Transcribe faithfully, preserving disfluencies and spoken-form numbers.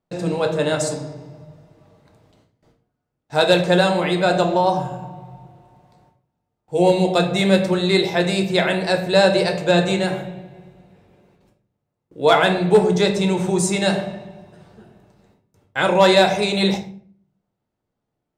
وتناسب. هذا الكلام عباد الله هو مقدمة للحديث عن أفلاذ أكبادنا وعن بهجة نفوسنا، عن رياحين